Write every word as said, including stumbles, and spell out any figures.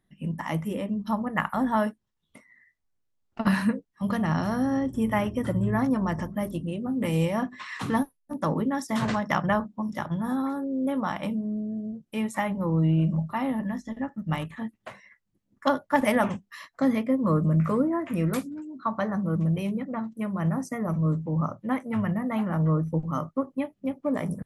Hiện tại thì em không có nỡ thôi. Không có nỡ chia tay cái tình yêu đó, nhưng mà thật ra chị nghĩ vấn đề á, lớn tuổi nó sẽ không quan trọng đâu. Quan trọng nó, nếu mà em yêu sai người một cái là nó sẽ rất là mệt thôi. Có có thể là, có thể cái người mình cưới á, nhiều lúc không phải là người mình yêu nhất đâu, nhưng mà nó sẽ là người phù hợp, nó nhưng mà nó đang là người phù hợp tốt nhất nhất với lại